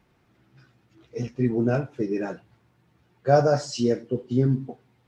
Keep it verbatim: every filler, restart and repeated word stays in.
el Tribunal Federal cada cierto tiempo